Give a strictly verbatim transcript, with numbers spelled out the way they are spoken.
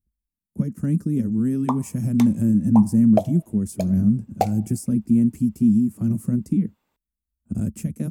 Quite frankly, I really wish I had an, an, an exam review course around, uh, just like the N P T E Final Frontier. Uh, check out